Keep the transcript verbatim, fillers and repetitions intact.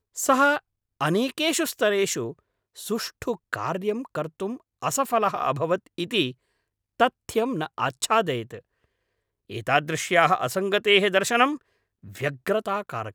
सः अनेकेषु स्तरेषु सुष्ठु कार्यं कर्तुम् असफलः अभवत् इति तथ्यं न आच्छादयत्। एतादृश्याः असङ्गतेः दर्शनं व्यग्रताकारकम्।